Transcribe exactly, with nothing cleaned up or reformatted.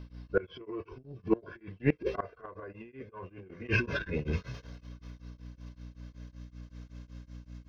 Elle se retrouve donc réduite à travailler dans une bijouterie.